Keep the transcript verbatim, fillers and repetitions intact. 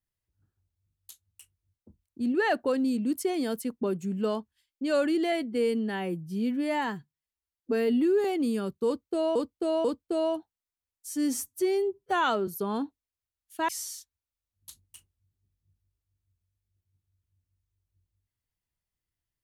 Ìlú Èkó ni ìlú tí èyàn ti pọ̀ jùlọ ní orílẹ̀-èdè Nàìjíríà pẹ̀lú ènìyàn tó tó tó tó sixteen thousand five.